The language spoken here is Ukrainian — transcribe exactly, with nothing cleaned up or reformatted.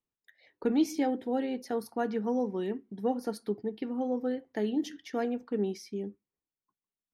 Комісія утворюється у складі голови, двох заступників голови та інших членів комісії.